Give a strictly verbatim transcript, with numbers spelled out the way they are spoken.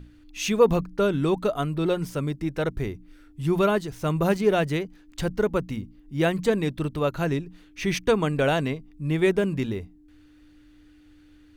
शिवभक्त लोक आंदोलन समितीतर्फे युवराज संभाजीराजे छत्रपती यांच्या नेतृत्वाखालील शिष्टमंडळाने निवेदन दिले.